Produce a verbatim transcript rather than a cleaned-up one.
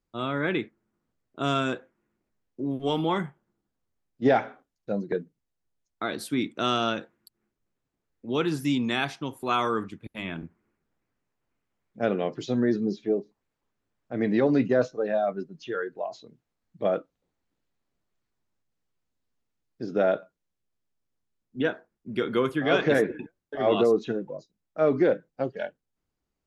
Alrighty. Uh, one more. Yeah, sounds good. All right, sweet. Uh, what is the national flower of Japan? I don't know. For some reason, this feels. I mean, the only guess that I have is the cherry blossom, but is that Yep. Go go with your gut. It's okay? the cherry I'll go blossom. with cherry blossom. Oh, good. Okay.